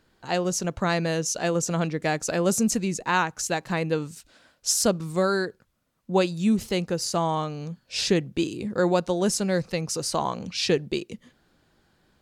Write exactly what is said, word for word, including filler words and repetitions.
I listen to Primus, I listen to one hundred gecs, I listen to these acts that kind of subvert what you think a song should be or what the listener thinks a song should be.